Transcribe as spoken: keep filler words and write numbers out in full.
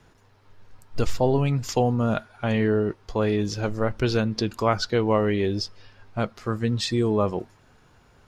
The following former Ayr players have represented Glasgow Warriors at provincial level.